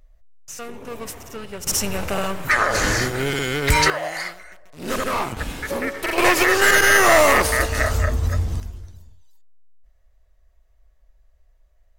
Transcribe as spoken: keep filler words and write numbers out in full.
Santo gosto yo sin atar. ¡Son todos míos!